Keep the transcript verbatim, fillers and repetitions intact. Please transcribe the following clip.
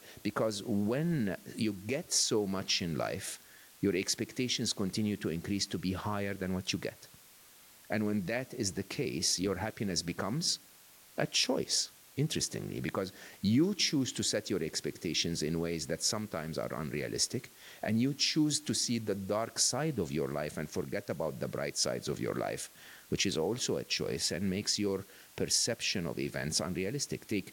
Because when you get so much in life, your expectations continue to increase to be higher than what you get. And when that is the case, your happiness becomes a choice, interestingly, because you choose to set your expectations in ways that sometimes are unrealistic, and you choose to see the dark side of your life and forget about the bright sides of your life, which is also a choice and makes your perception of events unrealistic. Take